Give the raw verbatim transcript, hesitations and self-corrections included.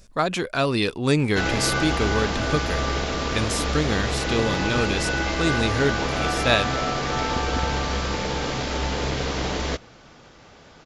Roger Elliott lingered to speak a word to Hooker, and Springer, still unnoticed, plainly heard what he said.